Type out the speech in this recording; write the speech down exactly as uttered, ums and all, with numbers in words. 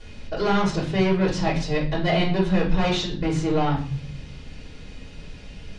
At last a fever attacked her, and the end of her patient busy life.